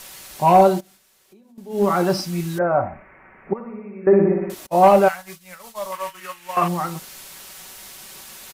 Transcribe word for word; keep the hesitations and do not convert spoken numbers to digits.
قال امضوا على اسم الله وذهب إليه. قال عن ابن عمر رضي الله عنه